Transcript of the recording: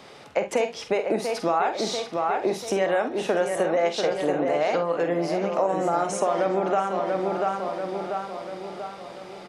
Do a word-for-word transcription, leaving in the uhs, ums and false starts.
Etek ve üst etek var. Ve üst var. Üst yarım, üst şurası yarım, V şeklinde. Ondan sonra buradan, sonra buradan, sonra buradan.